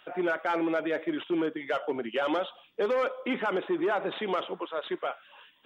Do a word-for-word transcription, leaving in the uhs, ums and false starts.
τι να κάνουμε να διαχειριστούμε την κακομοιριά μας. Εδώ είχαμε στη διάθεσή μας, όπως σας είπα,